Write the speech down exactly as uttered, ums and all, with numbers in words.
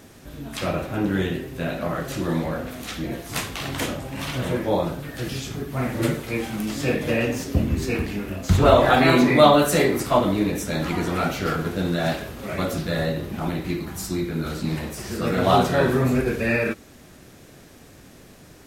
About a hundred that are two or more units. So, just a quick point of clarification. You said beds and you said units. So well, I mean, well, let's say let's call them units then, because I'm not sure within that right. what's a bed, how many people could sleep in those units. So, so there are a lot of room with a bed.